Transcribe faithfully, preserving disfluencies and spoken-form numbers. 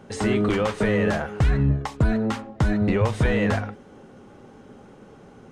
siku yofera yofera